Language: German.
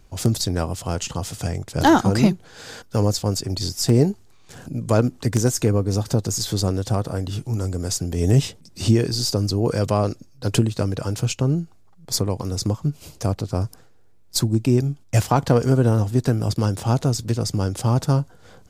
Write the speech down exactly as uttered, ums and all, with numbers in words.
auch fünfzehn Jahre Freiheitsstrafe verhängt werden ah, können. Okay. Damals waren es eben diese zehn, weil der Gesetzgeber gesagt hat, das ist für seine Tat eigentlich unangemessen wenig. Hier ist es dann so, er war natürlich damit einverstanden, was soll er auch anders machen, die Tat hat er zugegeben. Er fragt aber immer wieder nach, wird denn aus meinem Vater, wird aus meinem Vater,